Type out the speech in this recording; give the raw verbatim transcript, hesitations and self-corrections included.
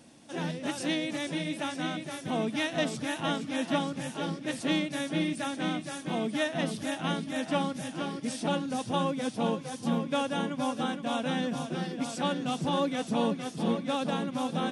به سینه میزنم پای عشق عمه جان، به سینه میزنم پای عشق عمه جان. ایشالله پای تو جون دادن مقدره، ایشالله پای تو جون دادن مقدره.